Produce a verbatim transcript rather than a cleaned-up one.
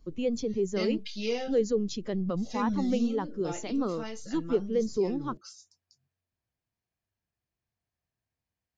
đầu tiên trên thế giới. Người dùng chỉ cần bấm khóa thông minh là cửa sẽ mở, giúp việc lên xuống hoặc